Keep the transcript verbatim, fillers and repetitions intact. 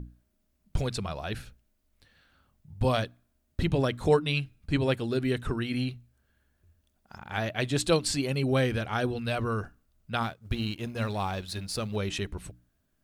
points of my life. But people like Courtney, people like Olivia Caridi, I, I just don't see any way that I will never not be in their lives in some way, shape, or form.